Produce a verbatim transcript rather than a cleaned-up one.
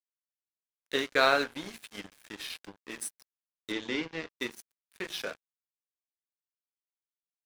Egal wie viel Fisch du isst, Helene ist Fischer.